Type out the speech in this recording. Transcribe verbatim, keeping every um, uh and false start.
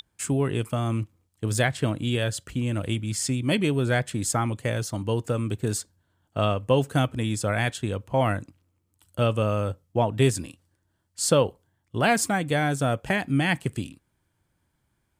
sure if um it was actually on E S P N or A B C. Maybe it was actually simulcast on both of them because uh, both companies are actually a part of uh, Walt Disney. So last night, guys, uh, Pat McAfee